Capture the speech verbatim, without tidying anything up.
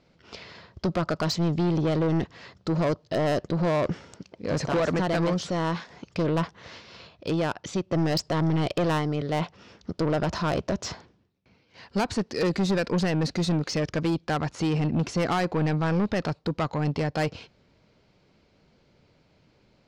tupakkakasvin viljelyn tuho, äh, tuho sademetsää, kyllä. Ja sitten myös tämmöinen eläimille tulevat haitat. Lapset kysyvät usein myös kysymyksiä, jotka viittaavat siihen, miksei aikuinen vain lopeta tupakointia tai